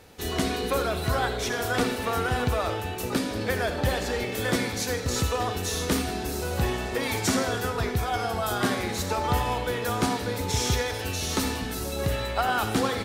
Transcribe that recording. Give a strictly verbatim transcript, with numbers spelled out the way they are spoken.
For the fraction of forever, in a designated spot, eternally paralyzed, a morbid orbit shifts halfway